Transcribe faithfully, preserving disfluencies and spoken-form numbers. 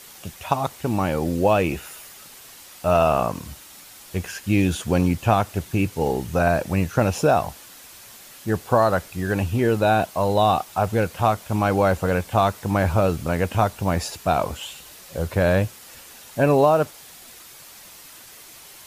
to talk to my wife um, excuse when you talk to people that when you're trying to sell your product. You're going to hear that a lot. I've got to talk to my wife. I got to talk to my husband. I got to talk to my spouse. Okay? And a lot of